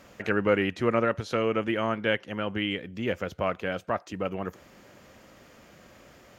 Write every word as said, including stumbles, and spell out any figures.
Thank everybody to another episode of the On Deck M L B D F S podcast, brought to you by the wonderful